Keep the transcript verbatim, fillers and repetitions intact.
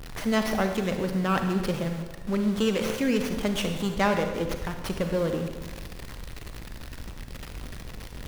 Kneff's argument was not new to him. When he gave it serious attention, he doubted its practicability.